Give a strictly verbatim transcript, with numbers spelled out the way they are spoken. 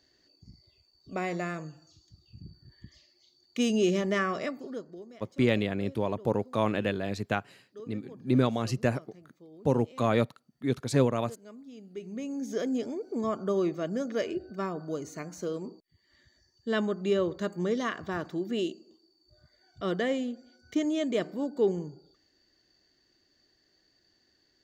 Bài làm. Kỳ nghỉ hè nào em cũng được bố mẹ. Ovat pieniä, niin tuolla porukka on edelleen sitä, nimenomaan sitä porukkaa, jotka seuraavat. Ngắm nhìn bình minh giữa những ngọn đồi và nương rẫy vào buổi sáng sớm là một điều thật mới lạ và thú vị. Ở đây, thiên nhiên đẹp vô cùng.